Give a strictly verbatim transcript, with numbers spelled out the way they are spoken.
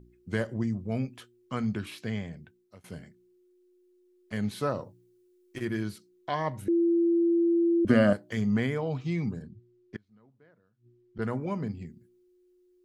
that we won't understand a thing. And so it is obvious that a male human is no better than a woman human.